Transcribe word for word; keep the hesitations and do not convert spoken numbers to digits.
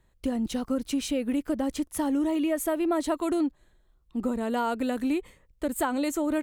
त्यांच्या घरची शेगडी कदाचित चालू राहिली असावी माझ्याकडून. घराला आग लागली तर चांगलेच ओरडतील.